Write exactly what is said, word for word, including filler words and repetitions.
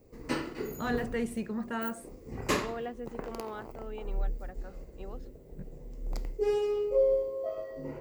Hola Stacy, ¿cómo estás? Hola Ceci, ¿cómo vas? ¿Todo bien igual por acá? ¿Y vos?